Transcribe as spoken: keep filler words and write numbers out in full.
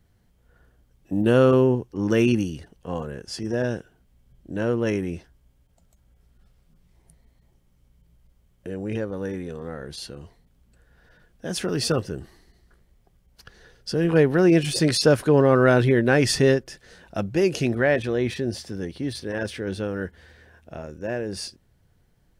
No lady on it. See that? No lady. And we have a lady on ours, so that's really something. So anyway, really interesting stuff going on around here. Nice hit. A big congratulations to the Houston Astros owner. Uh, that is